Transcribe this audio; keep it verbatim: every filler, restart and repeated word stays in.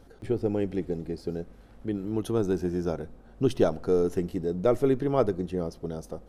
Și o să mă implic în chestiune. Bine, mulțumesc de sesizare. Nu știam că se închide. De altfel e prima dată când cineva spune asta.